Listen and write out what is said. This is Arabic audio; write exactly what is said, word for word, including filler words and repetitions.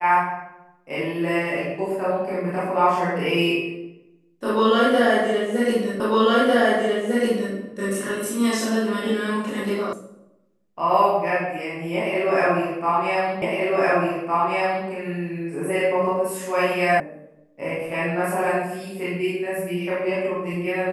ال- الكفتة ممكن بتاخد عشر دقايق. طب والله ده دي لذيذة جدا طب والله ده دي لذيذة جدا ده انت خليتيني اشغل دماغي ان انا ممكن اجيبها اصلا. اه بجد يعني هي حلوة قوي، الطعمية ممكن زي البطاطس شوية. آه، كان مثلا في في البيت ناس بيحبوا ياكلوا بتنجان